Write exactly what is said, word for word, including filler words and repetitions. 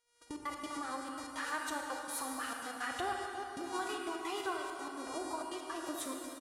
आउने उतार चढावको सम्भावनाबाट म अलि डराइरहेको अनुभव गरिरहेको छु।